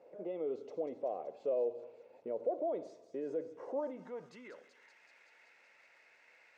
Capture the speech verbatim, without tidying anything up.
game it was twenty-five. So, you know, four points is a pretty good deal.